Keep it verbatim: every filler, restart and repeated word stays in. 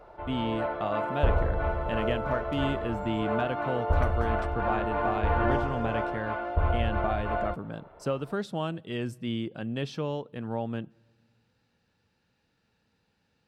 B of Medicare. And again, Part B is the medical coverage provided by Original Medicare and by the government. So the first one is the initial enrollment